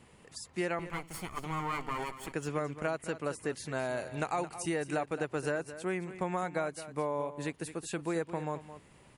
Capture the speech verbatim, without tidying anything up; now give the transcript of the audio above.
Wspieram praktycznie od małego, jak przekazywałem prace plastyczne na aukcje dla P D P Z. Trzeba im pomagać, bo jeżeli ktoś potrzebuje pomocy,